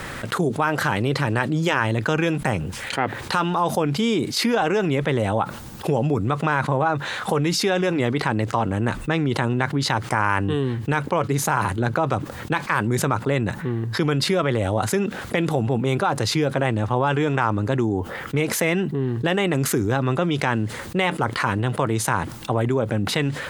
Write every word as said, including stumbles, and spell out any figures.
ถูกวางขายในฐานะนิยายแล้วก็เรื่องแต่งทำเอาคนที่เชื่อเรื่องนี้ไปแล้วอ่ะหัวหมุนมากๆเพราะว่าคนที่เชื่อเรื่องนี้พี่ทันในตอนนั้นอ่ะแม่งมีทั้งนักวิชาการนักประวัติศาสตร์แล้วก็แบบนักอ่านมือสมัครเล่นอ่ะคือมันเชื่อไปแล้วอ่ะซึ่งเป็นผมผมเองก็อาจจะเชื่อก็ได้นะเพราะว่าเรื่องราวมันก็ดู make sense และในหนังสืออ่ะมันก็มีการแนบหลักฐานทางประวัติศาสตร์เอาไว้ด้วยเป็นเช่น